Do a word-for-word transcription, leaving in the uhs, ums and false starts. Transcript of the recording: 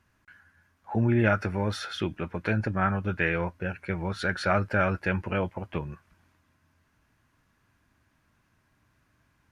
Humiliate vos sub le potente mano de Deo, perque vos exalte al tempore opportun.